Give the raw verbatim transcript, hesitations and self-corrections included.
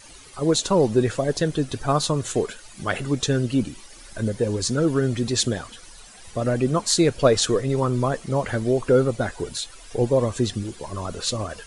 I was told that if I attempted to pass on foot, my head would turn giddy, and that there was no room to dismount, but I did not see a place where anyone might not have walked over backwards, or got off his mule on either side.